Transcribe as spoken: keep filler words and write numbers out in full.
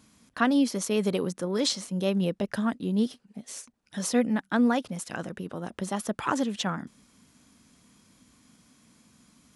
Connie used to say that it was delicious and gave me a piquant uniqueness, a certain unlikeness to other people that possessed a positive charm.